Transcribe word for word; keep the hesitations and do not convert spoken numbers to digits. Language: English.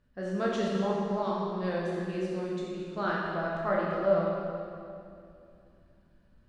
as much as Mont Blanc knows that he is going to be climbed by a party below.